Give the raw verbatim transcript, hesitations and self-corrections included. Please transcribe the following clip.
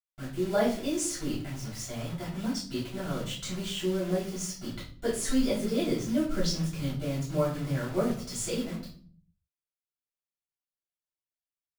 But life is sweet, as you say. That must be acknowledged. To be sure, life is sweet. But sweet as it is, no persons can advance more than they are worth to save it.